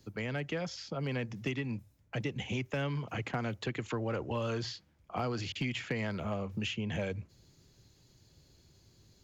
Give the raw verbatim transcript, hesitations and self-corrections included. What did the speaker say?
the band, I guess. I mean, I, they didn't. I didn't hate them. I kind of took it for what it was. I was a huge fan of Machine Head.